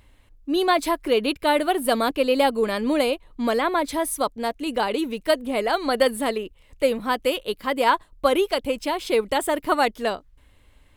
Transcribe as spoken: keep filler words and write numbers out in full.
मी माझ्या क्रेडिट कार्डवर जमा केलेल्या गुणांमुळे मला माझ्या स्वप्नातली गाडी विकत घ्यायला मदत झाली तेव्हा ते एखाद्या परीकथेच्या शेवटासारखं वाटलं.